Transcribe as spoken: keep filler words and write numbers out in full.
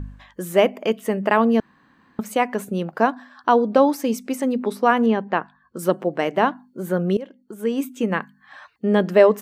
Z е централният на всяка снимка, а отдолу са изписани посланията за победа, за мир, за истина. На две от